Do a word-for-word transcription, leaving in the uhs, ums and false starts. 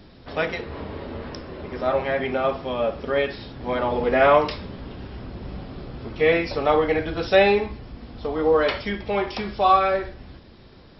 Like it because I don't have enough uh, threads going all the way down. Okay, so now we're going to do the same. So we were at two point two five.